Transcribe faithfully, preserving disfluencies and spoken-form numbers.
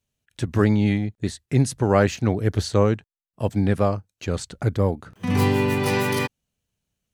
to bring you this inspirational episode of Never Just a Dog.